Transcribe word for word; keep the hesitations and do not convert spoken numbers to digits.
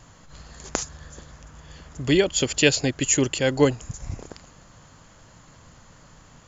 бьется в тесной печурке огонь.